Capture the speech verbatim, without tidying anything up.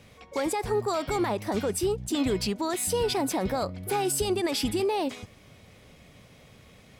玩家通过购买团购金进入直播线上抢购，在限定的时间内